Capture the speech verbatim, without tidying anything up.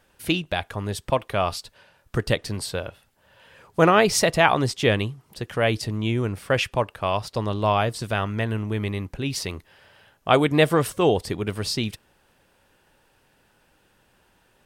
feedback on this podcast, Protect and Serve. When I set out on this journey to create a new and fresh podcast on the lives of our men and women in policing, I would never have thought it would have received